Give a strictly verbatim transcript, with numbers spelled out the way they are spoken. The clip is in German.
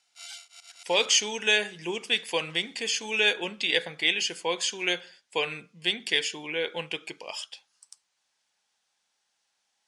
Volksschule Ludwig-von-Vincke-Schule und die Evangelische Volksschule von Vincke-Schule untergebracht.